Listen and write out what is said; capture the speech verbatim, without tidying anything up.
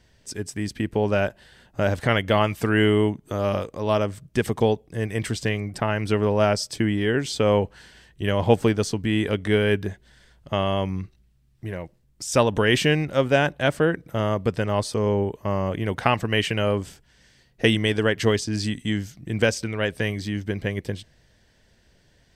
It's, it's these people that uh, have kind of gone through uh, a lot of difficult and interesting times over the last two years. So, you know, hopefully this will be a good, um, you know, celebration of that effort, uh, but then also, uh, you know, confirmation of, hey, you made the right choices. You, you've invested in the right things. You've been paying attention.